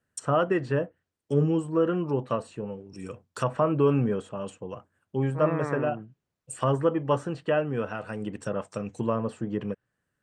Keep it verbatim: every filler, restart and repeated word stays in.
Sadece omuzların rotasyona uğruyor. Kafan dönmüyor sağa sola. O yüzden mesela Hımm. fazla bir basınç gelmiyor herhangi bir taraftan kulağına su girmesi